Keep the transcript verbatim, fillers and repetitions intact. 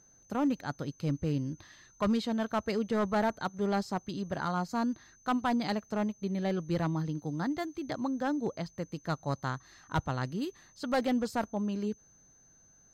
elektronik atau e-campaign. Komisioner K P U Jawa Barat Abdullah Sapii beralasan kampanye elektronik dinilai lebih ramah lingkungan dan tidak mengganggu estetika kota. Apalagi sebagian besar pemilih